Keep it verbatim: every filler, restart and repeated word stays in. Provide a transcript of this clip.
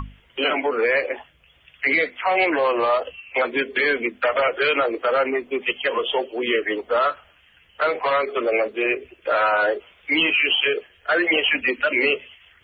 number again tongue lola and the day with Tara and Tara need to take care of so we have and Quantum and the Nishu I think you should determine